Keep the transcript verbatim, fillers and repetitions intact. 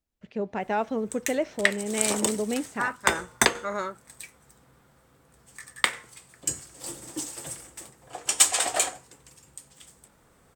Porque o pai estava falando por telefone, né, mandou Ah, mensagem. tá. Aham.